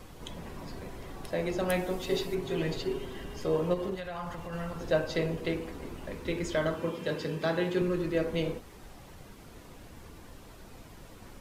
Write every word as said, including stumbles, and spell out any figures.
I guess আমরা একদম শেষের দিকে চলে এসেছি। সো নতুন যারা এন্টারপ্রেনার হতে যাচ্ছেন, টেক টেক স্টার্টআপ করতে যাচ্ছেন, তাদের জন্য যদি আপনি